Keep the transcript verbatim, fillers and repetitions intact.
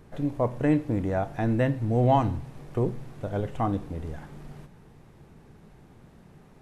for print media and then move on to the electronic media.